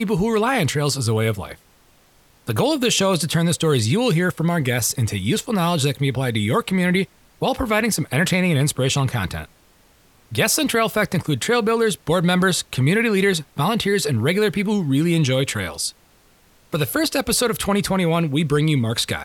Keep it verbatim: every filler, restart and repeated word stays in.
people who rely on trails as a way of life. The goal of this show is to turn the stories you will hear from our guests into useful knowledge that can be applied to your community while providing some entertaining and inspirational content. Guests on Trail Effect include trail builders, board members, community leaders, volunteers, and regular people who really enjoy trails. For the first episode of twenty twenty-one, we bring you Mark Scott.